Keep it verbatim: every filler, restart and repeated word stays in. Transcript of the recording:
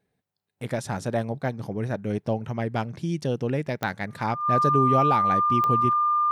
เอกสารแสดงงบการเงินของบริษัทโดยตรงทำไมบางที่เจอตัวเลขแตกต่างกันครับแล้วจะดูย้อนหลังหลายปีควรยึด